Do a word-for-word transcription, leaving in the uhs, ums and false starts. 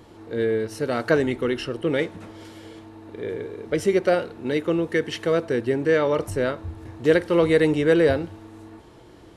zera akademikorik sortu nahi. Baizik eta nahiko nuke pixka bat jendea ohartzea dialektologiaren gibelean